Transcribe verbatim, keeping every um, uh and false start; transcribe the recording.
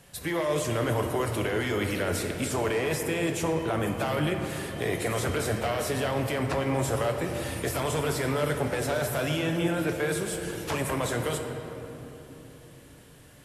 privados y una mejor cobertura de videovigilancia. Y sobre este hecho lamentable eh, que no se presentaba hace ya un tiempo en Monserrate, estamos ofreciendo una recompensa de hasta diez millones de pesos por información que nos...